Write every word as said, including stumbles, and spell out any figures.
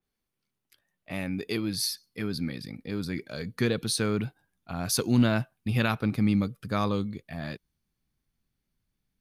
And it was it was amazing. It was a, a good episode. Uh, sa una, nahirapan kami mag-Tagalog at